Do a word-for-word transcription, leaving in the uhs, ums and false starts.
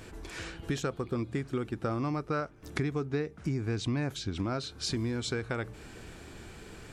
Πίσω από τον τίτλο και τα ονόματα κρύβονται οι δεσμεύσεις μας, σημείωσε χαρακτηριστικά.